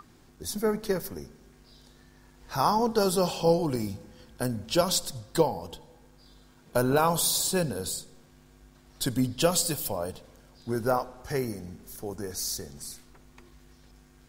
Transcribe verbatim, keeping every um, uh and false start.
Listen very carefully. How does a holy and just God allow sinners to be justified without paying for their sins?